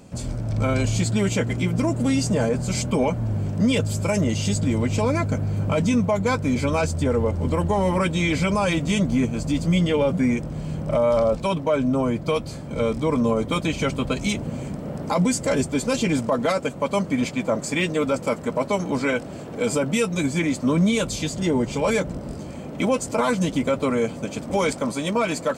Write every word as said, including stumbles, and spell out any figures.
э, счастливого человека. И вдруг выясняется, что нет в стране счастливого человека. Один богатый, жена стерва. У другого вроде и жена, и деньги, с детьми не лады. Э, тот больной, тот э, дурной, тот еще что-то. И обыскались, то есть начали с богатых, потом перешли там к среднего достатка, потом уже за бедных взялись. Но нет счастливого человека. И вот стражники, которые, значит, поиском занимались, как